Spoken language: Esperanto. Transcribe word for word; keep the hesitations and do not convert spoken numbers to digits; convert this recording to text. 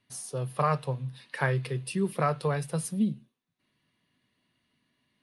fraton, kaj ke tiu frato estas vi.